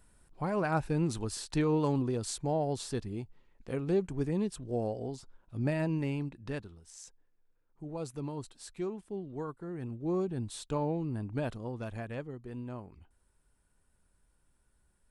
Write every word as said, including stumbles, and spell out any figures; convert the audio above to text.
While Athens was still only a small city, there lived within its walls a man named Daedalus, who was the most skillful worker in wood and stone and metal that had ever been known.